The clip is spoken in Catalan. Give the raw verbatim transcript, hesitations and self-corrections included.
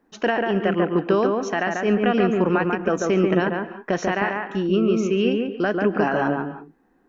El nostre interlocutor serà sempre l'informàtic del centre, que serà qui iniciï la trucada.